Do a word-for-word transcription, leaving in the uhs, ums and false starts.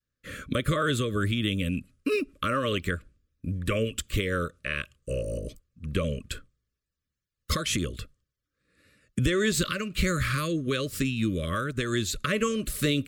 My car is overheating and mm, I don't really care. Don't care at all. Don't. CarShield. There is, I don't care how wealthy you are, there is, I don't think